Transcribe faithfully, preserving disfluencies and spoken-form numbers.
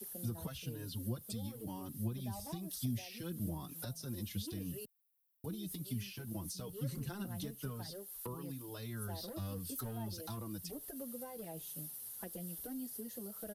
The question is, what do you want? What do you think you should want? That's an interesting... What do you think you should want? So you can kind of get those early layers of goals out on the table.